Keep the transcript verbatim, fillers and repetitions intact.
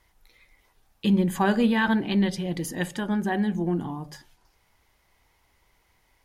In den Folgejahren änderte er des Öfteren seinen Wohnort.